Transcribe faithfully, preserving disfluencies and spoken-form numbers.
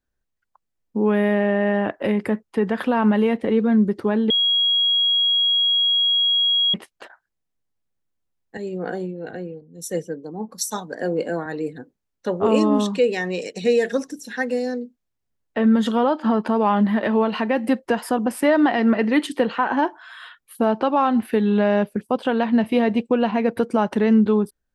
وكانت داخلة عملية تقريبا بتولد. ايوه ايوه ايوه يا ساتر، ده موقف صعب قوي قوي عليها. طب وايه اه، المشكله؟ يعني هي غلطت في حاجه يعني؟ مش غلطها طبعا، ه- هو الحاجات دي بتحصل، بس هي ما ما قدرتش تلحقها. فطبعا في ال- في الفترة اللي احنا فيها دي كل حاجة بتطلع ترند.